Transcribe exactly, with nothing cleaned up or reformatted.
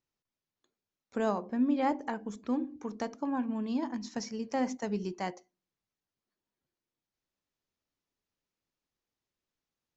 Però, ben mirat, el costum, portat com a harmonia, ens facilita l'estabilitat.